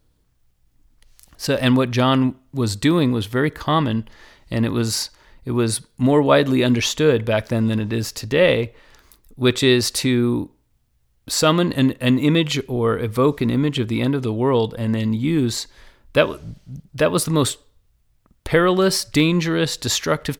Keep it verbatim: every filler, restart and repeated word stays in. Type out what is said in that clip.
So, and what John was doing was very common, and it was it was more widely understood back then than it is today, which is to summon an, an image or evoke an image of the end of the world, and then use that. That was the most perilous, dangerous, destructive